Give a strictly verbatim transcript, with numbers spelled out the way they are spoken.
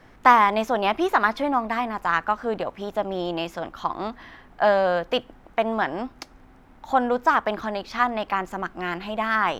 แต่ในส่วนนี้พี่สามารถช่วยน้องได้นะจ๊ะก็คือเดี๋ยวพี่จะมีในส่วนของเอ่อติดเป็นเหมือนคนรู้จักเป็นคอนเนคชันในการสมัครงานให้ได้